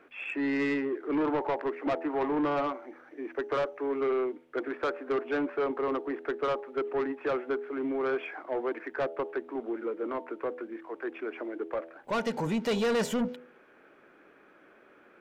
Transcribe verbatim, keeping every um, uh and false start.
și în urmă cu aproximativ o lună, Inspectoratul pentru Situații de Urgență împreună cu Inspectoratul de Poliție al județului Mureș au verificat toate cluburile de noapte, toate discotecile și așa mai departe. Cu alte cuvinte, ele sunt